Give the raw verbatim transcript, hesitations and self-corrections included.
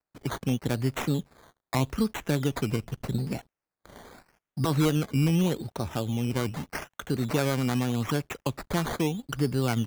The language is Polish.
ustnej tradycji, oprócz tego, co dotyczy bowiem mnie ukochał mój rodzic, który działał na moją rzecz od czasu, gdy byłam